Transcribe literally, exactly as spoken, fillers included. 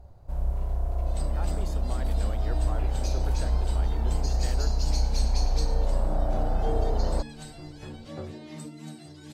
Got peace of mind in knowing your privacies are protected by industry standard.